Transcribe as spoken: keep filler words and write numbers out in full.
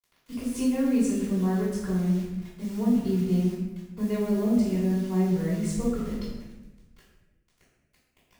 He could see no reason for Margaret's going, and one evening, when they were alone together in the library, he spoke of it.